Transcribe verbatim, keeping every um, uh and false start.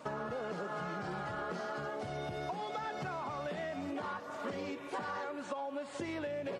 Oh, my darling, knock three times on the ceiling.